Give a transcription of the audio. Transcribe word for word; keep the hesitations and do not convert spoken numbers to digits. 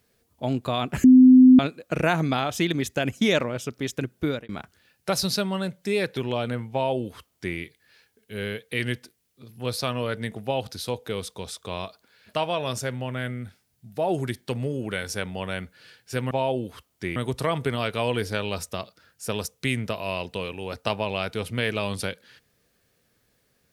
onkaan rähmää silmistään hieroessa pistänyt pyörimään. Tässä on semmoinen tietynlainen vauhti, öö, ei nyt voi sanoa, että niinku vauhtisokeus, koska tavallaan semmoinen vauhdittomuuden semmoinen, semmoinen vauhti. Kun Trumpin aika oli sellaista, sellaista pinta-aaltoilua, että tavallaan, että jos meillä on se